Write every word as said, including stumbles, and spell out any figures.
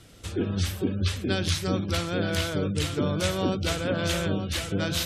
نشناختم جان مادره.